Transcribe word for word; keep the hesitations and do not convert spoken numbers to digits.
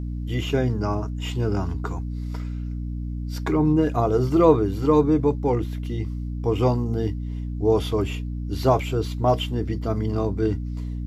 Dzisiaj na śniadanko. Skromny, ale zdrowy. Zdrowy, bo polski, porządny łosoś. Zawsze smaczny, witaminowy.